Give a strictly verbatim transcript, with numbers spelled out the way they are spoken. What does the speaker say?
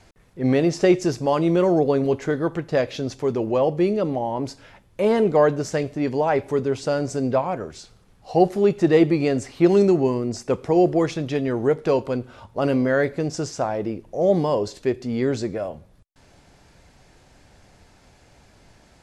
In many states, this monumental ruling will trigger protections for the well-being of moms and guard the sanctity of life for their sons and daughters. Hopefully today begins healing the wounds the pro-abortion agenda ripped open on American society almost fifty years ago.